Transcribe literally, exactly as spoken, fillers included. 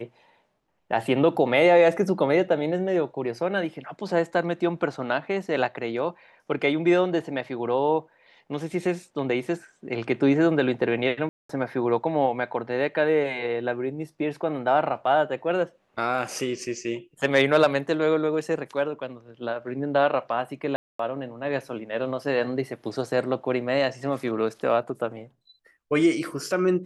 haciendo comedia, es que su comedia también es medio curiosona. Dije, no, pues ha de estar metido en personajes, se la creyó, porque hay un video donde se me afiguró, no sé si ese es donde dices, el que tú dices donde lo intervinieron, se me afiguró como, me acordé de acá de la Britney Spears cuando andaba rapada, ¿te acuerdas? Ah, sí, sí, sí. Se me vino a la mente luego, luego ese recuerdo, cuando la Britney andaba rapada, así que la grabaron en una gasolinera, no sé de dónde, y se puso a hacer locura y media, así se me figuró este vato también. Oye, y justamente